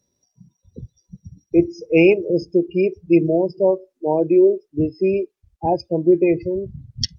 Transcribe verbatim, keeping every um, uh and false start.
Its aim is to keep the most of modules busy as computations.